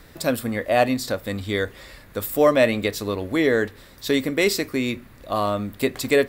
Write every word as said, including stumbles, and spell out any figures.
Sometimes when you're adding stuff in here, the formatting gets a little weird, so you can basically um, get to get a